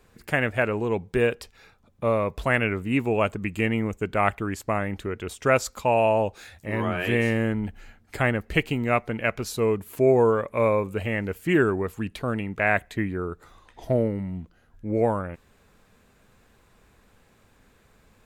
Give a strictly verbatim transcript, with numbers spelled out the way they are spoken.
kind of had a little bit of Planet of Evil at the beginning with the doctor responding to a distress call, and right. then kind of picking up in episode four of The Hand of Fear with returning back to your home warren.